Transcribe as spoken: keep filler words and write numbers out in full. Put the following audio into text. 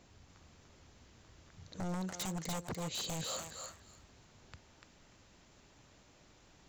мультик для плохих